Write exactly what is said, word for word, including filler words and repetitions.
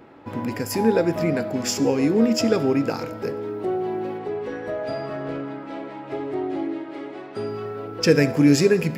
Pubblicazione La Vetrina con i suoi unici lavori d'arte. C'è da incuriosire anche più